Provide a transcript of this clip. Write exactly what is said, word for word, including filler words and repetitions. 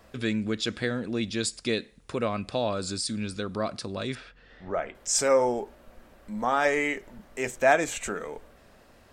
living, which apparently just get put on pause as soon as they're brought to life. Right. So my if that is true,